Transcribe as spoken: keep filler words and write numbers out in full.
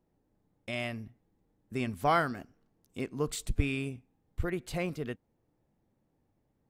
And the environment, it looks to be pretty tainted.